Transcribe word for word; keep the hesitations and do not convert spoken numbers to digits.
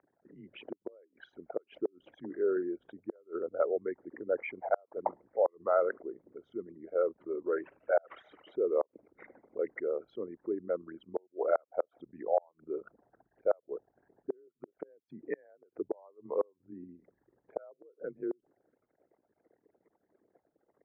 each device and touch those two areas together, and that will make the connection happen automatically, assuming you have the right apps set up. Like uh, Sony Play Memories mobile app has to be on the tablet. There's the fancy N at the bottom of the tablet, and here's